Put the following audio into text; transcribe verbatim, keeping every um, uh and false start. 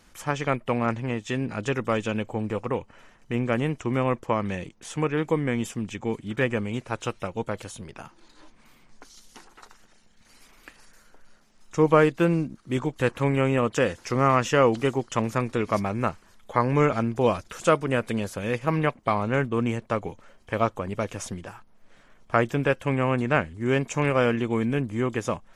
이십사 시간 동안 행해진 아제르바이잔의 공격으로 민간인 두 명을 포함해 이십칠 명이 숨지고 이백여 명이 다쳤다고 밝혔습니다. 조 바이든 미국 대통령이 어제 중앙아시아 오 개국 정상들과 만나 광물 안보와 투자 분야 등에서의 협력 방안을 논의했다고 백악관이 밝혔습니다. 바이든 대통령은 이날 유엔 총회가 열리고 있는 뉴욕에서